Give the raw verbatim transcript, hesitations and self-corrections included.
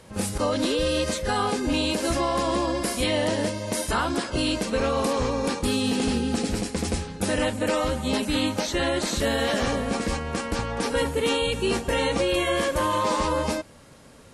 Koníčka mi k vodě, tam i brodí, prebrodí vyčeše, vetríky previeva.